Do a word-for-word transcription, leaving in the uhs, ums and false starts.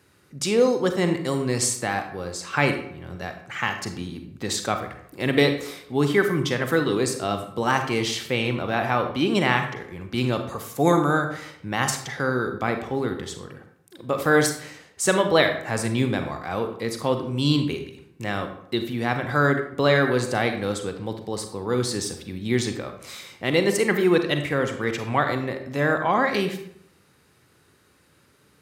deal with an illness that was hiding, you know, that had to be discovered. In a bit, we'll hear from Jennifer Lewis of Black-ish fame about how being an actor, you know, being a performer, masked her bipolar disorder. But first, Selma Blair has a new memoir out. It's called Mean Baby. Now, if you haven't heard, Blair was diagnosed with multiple sclerosis a few years ago. And in this interview with N P R's Rachel Martin, there are a